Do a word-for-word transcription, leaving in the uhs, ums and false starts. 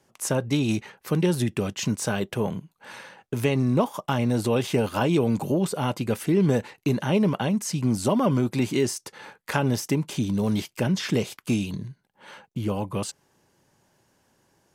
Zadeh von der Süddeutschen Zeitung. Wenn noch eine solche Reihung großartiger Filme in einem einzigen Sommer möglich ist, kann es dem Kino nicht ganz schlecht gehen. Jorgos